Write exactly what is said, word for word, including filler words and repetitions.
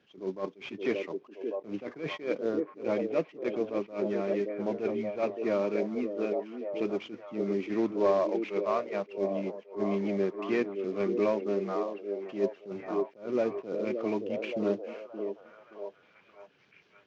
z czego bardzo się cieszą. W zakresie realizacji tego zadania jest modernizacja remizy, przede wszystkim źródła ogrzewania, czyli wymienimy piec węglowy na piec na pelet ekologiczny.